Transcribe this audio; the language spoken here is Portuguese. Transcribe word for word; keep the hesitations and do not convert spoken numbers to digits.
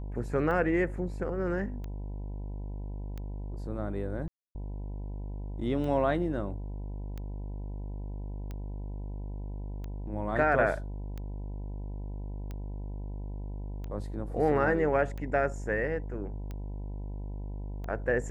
Funcionaria, funciona, né? Funcionaria, né? E um online não. Um online, Cara, eu acho que não funciona. Online eu acho que dá certo até